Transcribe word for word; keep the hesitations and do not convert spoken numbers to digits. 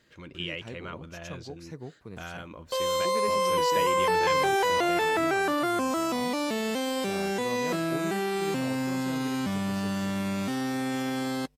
When E A came out with theirs, and, um, obviously with Xbox and Stadia with their monthly.